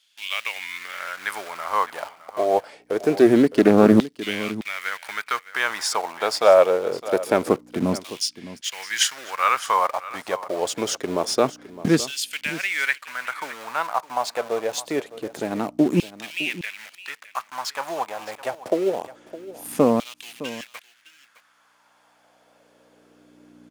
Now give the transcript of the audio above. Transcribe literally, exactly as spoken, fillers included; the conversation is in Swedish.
hålla de nivåerna höga. Och jag vet inte hur mycket det hör ihop. När vi har kommit upp i en viss ålder, sådär trettiofem fyrtio någonstans, så har vi svårare för att bygga på oss muskelmassa. Precis, för där är ju rekommendationen att man ska börja styrketräna och inte medelmåttigt, att man ska våga lägga på för, för